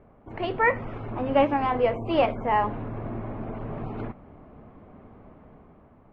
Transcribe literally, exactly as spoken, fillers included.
paper, and you guys aren't going to be able to see it, so